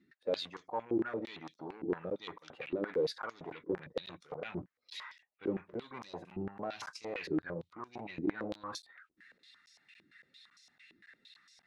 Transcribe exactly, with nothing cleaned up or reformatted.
O sea, si yo cojo un audio de YouTube o un audio de cualquier lado y lo descargo, yo lo puedo meter en el programa. Pero un plugin es más que eso. O sea, un plugin es, digamos,